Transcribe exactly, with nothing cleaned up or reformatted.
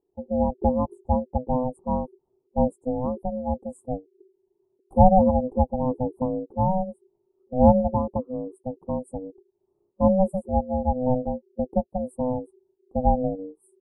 If you want to help strike the boy's heart, those too often went to sleep. Katie, having taken off her fine clothes, roamed about the house with Constance, and Missus Woodward and Linda betook themselves to their meetings.